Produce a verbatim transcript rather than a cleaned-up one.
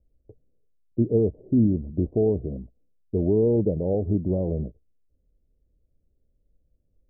The earth heaves before him, the world and all who dwell in it.